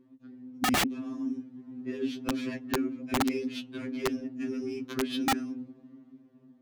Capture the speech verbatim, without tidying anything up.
Napalm is effective against target enemy personnel.